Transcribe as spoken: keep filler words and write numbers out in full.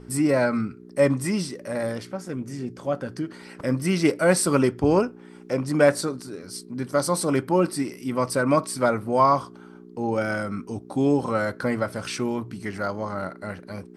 dit, euh, elle me dit, euh, je pense qu'elle me dit j'ai trois tatous. Elle me dit j'ai un sur l'épaule. Elle me dit, mais sur, de toute façon, sur l'épaule, tu, éventuellement, tu vas le voir au, euh, au cours euh, quand il va faire chaud, puis que je vais avoir un, un, un